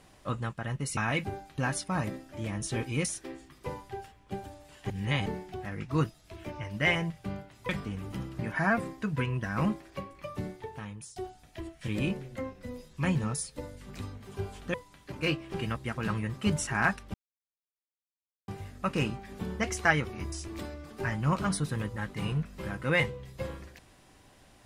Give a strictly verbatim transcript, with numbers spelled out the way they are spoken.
Loob ng parenthesis, five plus five. The answer is ten. Very good. And then, thirteen. You have to bring down times three minus thirteen. Okay, kinopya ko lang yun, kids, ha? Okay, next tayo, kids. Ano ang susunod nating gagawin?